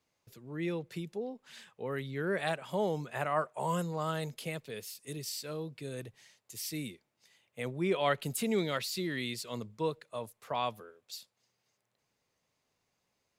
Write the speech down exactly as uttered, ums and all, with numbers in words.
with real people, or you're at home at our online campus. It is so good to see you. And we are continuing our series on the book of Proverbs.